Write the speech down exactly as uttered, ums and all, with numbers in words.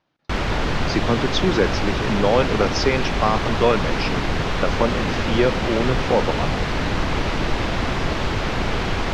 Sie konnte zusätzlich in neun oder zehn Sprachen dolmetschen, davon in vier ohne Vorbereitung.